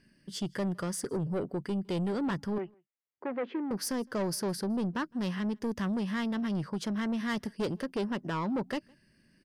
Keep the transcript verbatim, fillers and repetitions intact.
Chỉ cần có sự ủng hộ của kinh tế nữa mà thôi. Cùng với chuyên mục soi cầu xổ số miền Bắc ngày hai mươi tư tháng mười hai năm hai nghìn không trăm hai mươi hai thực hiện các kế hoạch đó một cách